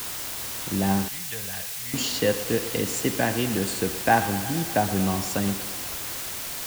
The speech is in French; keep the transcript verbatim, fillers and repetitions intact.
La rue de la Huchette est séparée de ce parvis par une enceinte.